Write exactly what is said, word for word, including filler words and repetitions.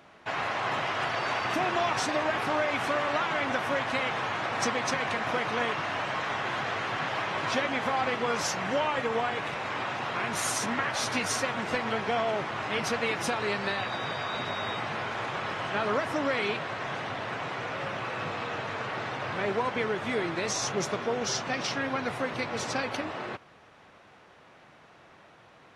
Full marks to the referee for allowing the free kick to be taken quickly. Jamie Vardy was wide awake and smashed his seventh England goal into the Italian net. Now the referee may well be reviewing this. Was the ball stationary when the free kick was taken?